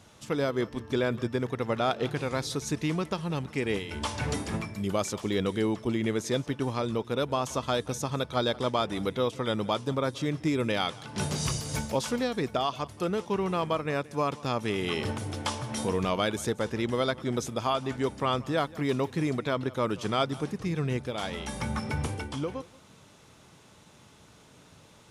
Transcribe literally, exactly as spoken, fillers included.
ඔස්ට්‍රේලියාවේ පුද්ගලයන් දෙදෙනෙකුට වඩා එකට රැස්ව සිටීම තහනම් කෙරේ. නිවාස කුලිය නොගෙවූ කුලී නිවසයන් පිටුවහල් නොකර මාස හයක සහන කාලයක් ලබා දීමට ඔස්ට්‍රේලියානු මධ්‍යම රජයෙන් තීරණයක්. ඔස්ට්‍රේලියාවේ දාහත් වන කොරෝනා මරණයත් වාර්තා වේ. කොරෝනා වෛරසය පැතිරීම වැළැක්වීම සඳහා නිව්යෝක් ප්‍රාන්තය අක්‍රිය නොකිරීමට ඇමරිකානු ජනාධිපති තීරණය කරයි. ලොව